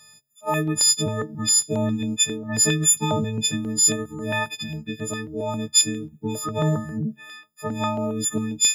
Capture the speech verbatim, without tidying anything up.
I would start responding to, I say responding to instead of reacting, because I wanted to, or from how, from how I was going to